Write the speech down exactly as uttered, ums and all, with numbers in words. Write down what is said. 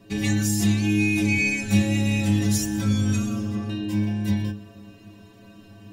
can see